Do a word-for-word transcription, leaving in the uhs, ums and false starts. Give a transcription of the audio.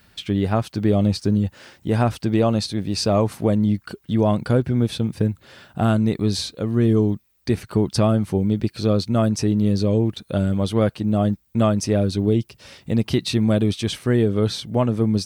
You have to be honest, and you you have to be honest with yourself when you you aren't coping with something. And it was a real difficult time for me because I was nineteen years old. Um, I was working nine, ninety hours a week in a kitchen where there was just three of us. One of them was